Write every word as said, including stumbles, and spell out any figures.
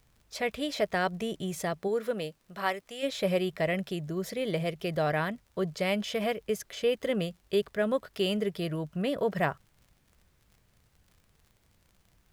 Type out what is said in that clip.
छठी शताब्दी ईसा पूर्व में भारतीय शहरीकरण की दूसरी लहर के दौरान उज्जैन शहर इस क्षेत्र में एक प्रमुख केंद्र के रूप में उभरा।